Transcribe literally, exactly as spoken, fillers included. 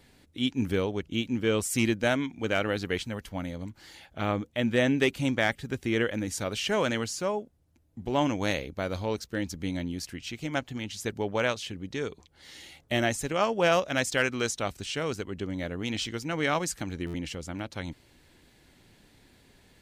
Eatonville, which Eatonville seated them without a reservation. There were twenty of them. Um, and then they came back to the theater and they saw the show, and they were so blown away by the whole experience of being on U Street. She came up to me and she said, well, what else should we do? And I said, oh, well, and I started to list off the shows that we're doing at Arena. She goes, no, we always come to the Arena shows. I'm not talking